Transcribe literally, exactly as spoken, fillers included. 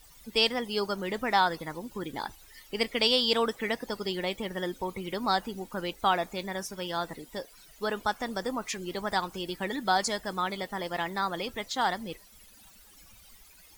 தேர்தல் வியூகம் ஈடுபடாது எனவும் கூறினார். இதற்கிடையே ஈரோடு கிழக்கு தொகுதி இடைத்தேர்தலில் போட்டியிடும் அதிமுக வேட்பாளர் தென்னரசுவை ஆதரித்து வரும் பத்தொன்பது மற்றும் இருபதாம் தேதிகளில் பாஜக மாநில தலைவர் அண்ணாமலை பிரச்சாரம் மேற்கொண்டார்.